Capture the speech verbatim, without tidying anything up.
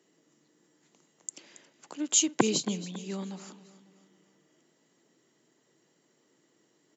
включи песню миньонов